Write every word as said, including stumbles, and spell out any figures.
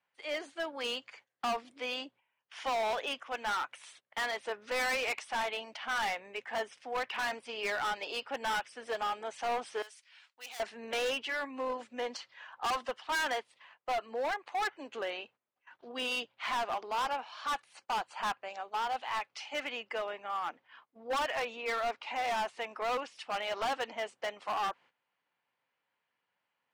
is the week of the fall equinox, and it's a very exciting time because four times a year on the equinoxes and on the solstice we have major movement of the planets, but more importantly we have a lot of hot spots happening, a lot of activity going on. What a year of chaos and growth twenty eleven has been for our